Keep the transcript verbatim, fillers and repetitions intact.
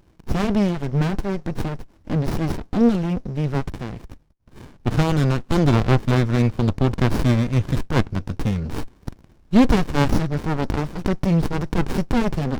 Zij beheren het maatwerkbudget en beslissen onderling wie wat krijgt. We gaan in een andere aflevering van de podcastserie in gesprek met de teams. Hierbij vraagt zich bijvoorbeeld af of de teams wel de capaciteit hebben